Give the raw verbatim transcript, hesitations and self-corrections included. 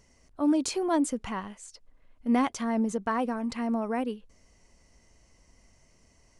Only two months have passed, and that time is a bygone time already.